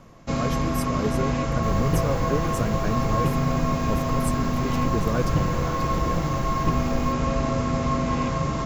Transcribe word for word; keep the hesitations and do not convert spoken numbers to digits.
Beispielsweise kann der Nutzer ohne sein Eingreifen auf kostenpflichtige Seiten geleitet werden.